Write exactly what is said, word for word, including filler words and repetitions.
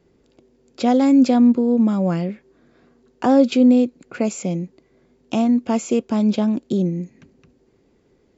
Jalan Jambu Mawar, Aljunied Crescent and Pasir Panjang Inn.